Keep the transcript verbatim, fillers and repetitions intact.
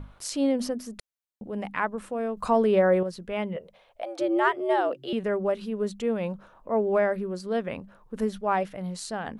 seen him since the time when the Aberfoyle colliery was abandoned, and did not know either what he was doing or where he was living with his wife and his son.